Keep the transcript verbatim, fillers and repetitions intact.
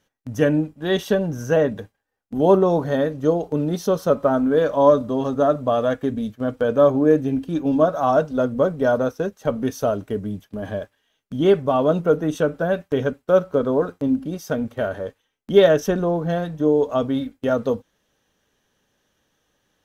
Generation Z वो लोग हैं जो उन्नीस सौ सत्तानवे और दो हज़ार बारह के बीच में पैदा हुए, जिनकी उम्र आज लगभग ग्यारह से छब्बीस साल के बीच में है। ये बावन प्रतिशत है, तिहत्तर करोड़ इनकी संख्या है। ये ऐसे लोग हैं जो अभी या तो